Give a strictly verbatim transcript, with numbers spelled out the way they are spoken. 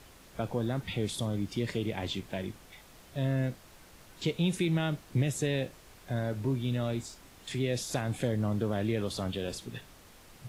و کلا پرسونالیتی خیلی عجیب غریب که این فیلم هم مثل بوگی نایتس توی سان فرناندو ولی لس آنجلس بوده.